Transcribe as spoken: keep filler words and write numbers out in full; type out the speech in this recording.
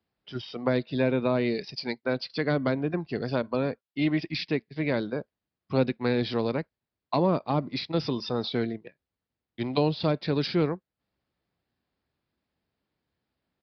Türsün. Belki ileride daha iyi seçenekler çıkacak. Abi ben dedim ki mesela bana iyi bir iş teklifi geldi. Product Manager olarak. Ama abi iş nasıl sana söyleyeyim yani. Günde on saat çalışıyorum.